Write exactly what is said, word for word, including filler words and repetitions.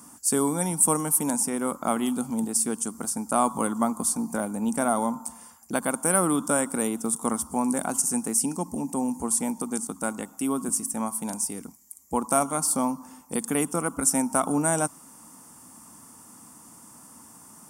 Según el informe financiero abril dos mil dieciocho presentado por el Banco Central de Nicaragua, la cartera bruta de créditos corresponde al sesenta y cinco punto uno por ciento del total de activos del sistema financiero. Por tal razón, el crédito representa una de las